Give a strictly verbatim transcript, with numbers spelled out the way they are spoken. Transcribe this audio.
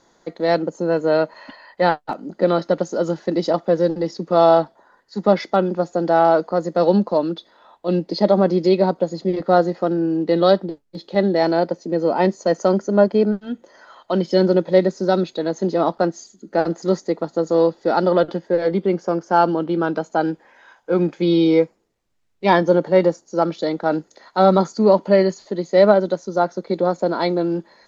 werden, beziehungsweise, ja, genau, ich glaube, das also finde ich auch persönlich super, super spannend, was dann da quasi bei rumkommt. Und ich hatte auch mal die Idee gehabt, dass ich mir quasi von den Leuten, die ich kennenlerne, dass sie mir so eins, zwei Songs immer geben und ich dann so eine Playlist zusammenstelle. Das finde ich auch ganz, ganz lustig, was da so für andere Leute für Lieblingssongs haben und wie man das dann irgendwie ja, in so eine Playlist zusammenstellen kann. Aber machst du auch Playlists für dich selber, also dass du sagst, okay, du hast deinen eigenen